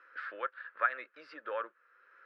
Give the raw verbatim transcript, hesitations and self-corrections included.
for, vai no Isidoro